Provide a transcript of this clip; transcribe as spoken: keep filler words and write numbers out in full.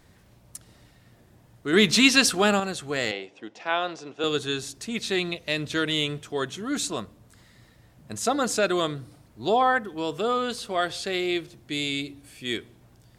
We read, Jesus went on his way through towns and villages, teaching and journeying toward Jerusalem. And someone said to him, Lord, will those who are saved be few?